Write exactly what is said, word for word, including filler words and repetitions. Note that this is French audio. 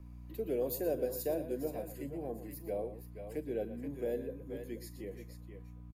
Le chapiteau de l'ancienne abbatiale demeure à Fribourg-en-Brisgau, près de la nouvelle Ludwigskirche.